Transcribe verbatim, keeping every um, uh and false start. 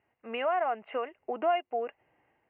মেওয়ার অঞ্চল, উদয়পুর,